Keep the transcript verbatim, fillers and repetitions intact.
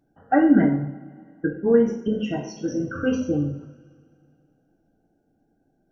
Omen. The boy's interest was increasing.